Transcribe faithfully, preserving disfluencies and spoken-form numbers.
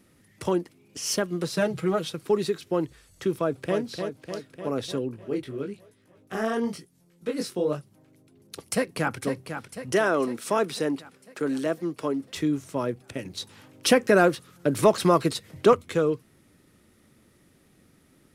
point seven percent, pretty much, so forty-six point two five pence when I sold way too early. And biggest faller, Tech Capital, Tech Cap, Tech down five percent to eleven point two five pence. Check that out at vox markets dot co.